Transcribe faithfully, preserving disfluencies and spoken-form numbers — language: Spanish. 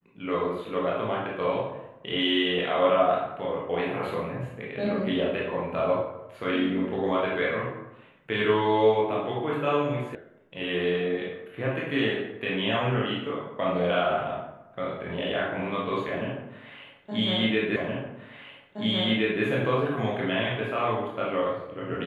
los, los gatos más que todo. Y ahora, por obvias razones, de lo que Ujú. ya te he contado, soy un poco más de perro, pero tampoco he estado muy cerca. Eh, fíjate que tenía un lorito cuando era, cuando tenía ya como unos doce años, y Ajá, desde, y ajá. desde ese entonces como que me han empezado a gustar los, los loritos.